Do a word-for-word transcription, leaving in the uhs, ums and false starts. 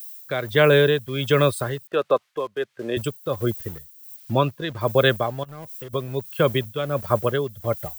କାର୍ଯ୍ୟାଳୟରେ ଦୁଇ ଜଣ ସାହିତ୍ୟ ତତ୍ତ୍ୱବିତ୍ ନିଯୁକ୍ତ ହୋଇଥିଲେ, ମନ୍ତ୍ରୀ ଭାବରେ ବାମନ ଏବଂ ମୁଖ୍ୟ ବିଦ୍ୱାନ ଭାବରେ ଉଦ୍ଭଟ।